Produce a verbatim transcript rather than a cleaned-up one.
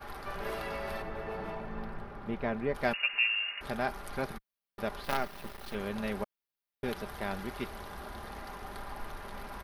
มีการเรียกการคณะรัฐมนตรีระดับชาติฉุกเฉินในวันเพื่อจัดการวิกฤต